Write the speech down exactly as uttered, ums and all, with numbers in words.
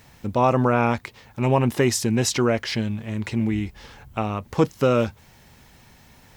the bottom rack, and I want them faced in this direction. And can we uh, put the